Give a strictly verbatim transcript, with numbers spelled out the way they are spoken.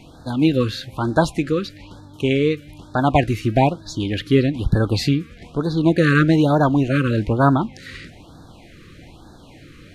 amigos fantásticos que van a participar, si ellos quieren, y espero que sí, porque si no quedará media hora muy rara del programa.